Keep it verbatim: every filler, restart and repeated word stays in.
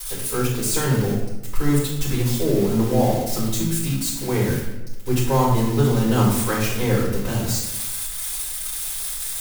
at first discernible, proved to be a hole in the wall some two feet square, which brought in little enough fresh air at the best.